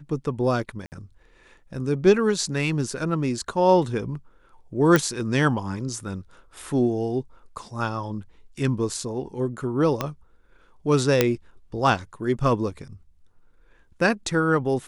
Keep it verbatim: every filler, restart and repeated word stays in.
with the black man, and the bitterest name his enemies called him, worse in their minds than fool, clown, imbecile, or gorilla, was a black Republican. That terrible